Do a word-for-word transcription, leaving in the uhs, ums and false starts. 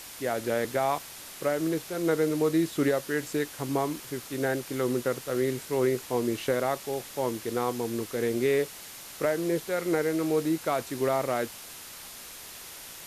किया जाएगा। Prime minister Narendra Modi Suryapet से खम्मम उनसठ किलोमीटर तवील फ्लोरिंग कौमी शहरा को कौम के नाम ममनू करेंगे। प्राइम मिनिस्टर नरेंद्र मोदी काचीगुड़ा राज